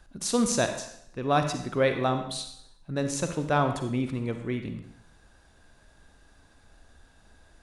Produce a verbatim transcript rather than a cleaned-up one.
At sunset, they lighted the great lamps and then settled down to an evening of reading.